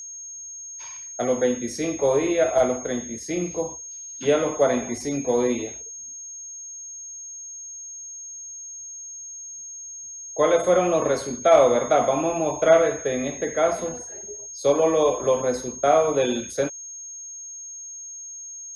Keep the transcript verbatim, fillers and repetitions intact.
A los veinticinco días, a los treinta y cinco y a los cuarenta y cinco días. ¿Cuáles fueron los resultados, verdad? Vamos a mostrar este, en este caso solo lo, los resultados del centro.